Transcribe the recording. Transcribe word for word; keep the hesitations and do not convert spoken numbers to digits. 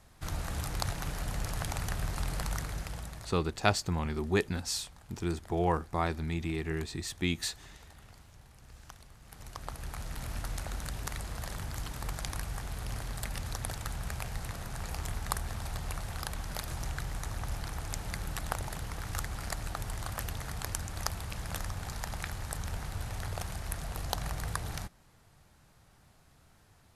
So the testimony, the witness that is bore by the mediator as he speaks,